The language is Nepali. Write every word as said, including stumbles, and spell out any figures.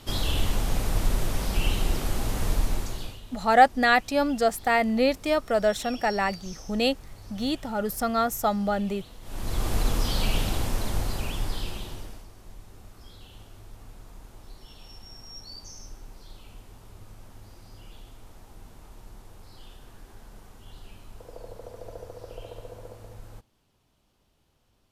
भरतनाट्यम जस्ता नृत्य प्रदर्शनका लागि हुने गीतहरूसँग सम्बन्धित।